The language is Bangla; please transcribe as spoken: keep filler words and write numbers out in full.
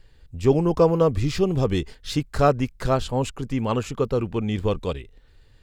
যৌনকামনা ভীষণভাবে শিক্ষা দীক্ষা সংস্কৃতি মানসিকতার উপর নির্ভর করে